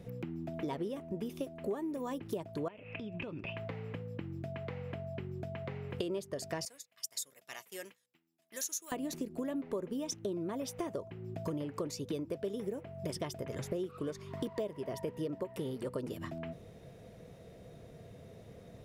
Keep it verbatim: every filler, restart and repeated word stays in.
La vía dice cuándo hay que actuar y dónde. En estos casos, hasta su reparación, los usuarios circulan por vías en mal estado, con el consiguiente peligro, desgaste de los vehículos y pérdidas de tiempo que ello conlleva.